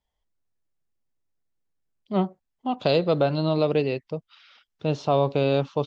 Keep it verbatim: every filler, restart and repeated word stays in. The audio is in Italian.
Ah, ok, va bene, non l'avrei detto. Pensavo che fosse